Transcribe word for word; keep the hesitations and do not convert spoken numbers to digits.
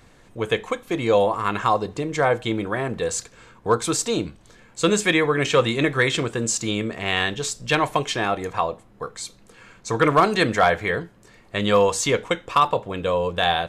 with a quick video on how the DimDrive Gaming RAM Disk works with Steam. So in this video, we're going to show the integration within Steam and just general functionality of how it works. So we're going to run DimDrive here, and you'll see a quick pop-up window that